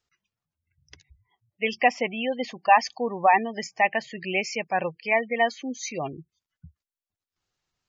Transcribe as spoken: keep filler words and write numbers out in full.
Del caserío de su casco urbano destaca su iglesia parroquial de la Asunción.